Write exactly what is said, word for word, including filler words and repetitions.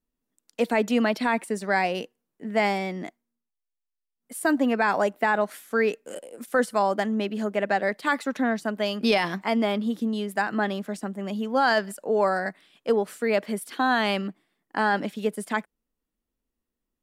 if I do my taxes right, then something about like that'll free, first of all, then maybe he'll get a better tax return or something. Yeah. And then he can use that money for something that he loves, or it will free up his time um, if he gets his tax